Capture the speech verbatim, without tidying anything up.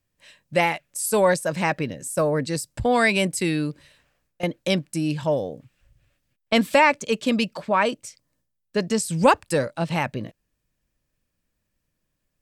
that source of happiness. So we're just pouring into an empty hole. In fact, it can be quite the disruptor of happiness.